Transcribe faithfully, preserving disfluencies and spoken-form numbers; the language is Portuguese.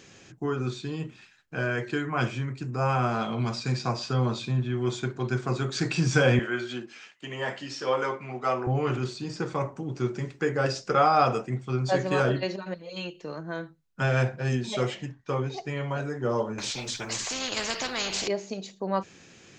coisa assim, é, que eu imagino que dá uma sensação assim de você poder fazer o que você quiser, em vez de que nem aqui você olha algum lugar longe assim, você fala, puta, eu tenho que pegar a estrada, tenho que fazer não sei o Fazer que, um aí planejamento. Aham. é, é isso, eu acho que talvez tenha mais legal isso, não sei. Sim, exatamente. E assim, tipo, uma